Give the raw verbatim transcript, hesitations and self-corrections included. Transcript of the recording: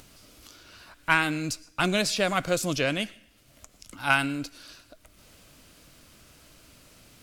And I'm going to share my personal journey. And